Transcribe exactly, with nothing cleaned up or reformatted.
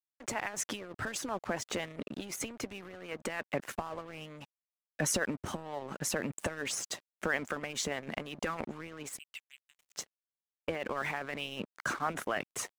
to ask you a personal question. You seem to be really adept at following a certain pull, a certain thirst for information, and you don't really seem to resist it or have any conflict